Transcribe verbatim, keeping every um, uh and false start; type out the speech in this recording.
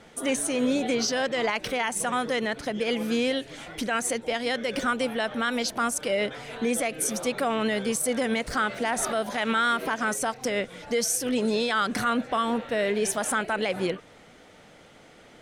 Décennies déjà de la création de notre belle ville, puis dans cette période de grand développement, mais je pense que les activités qu'on a décidé de mettre en place vont vraiment faire en sorte de souligner en grande pompe les soixante ans de la ville.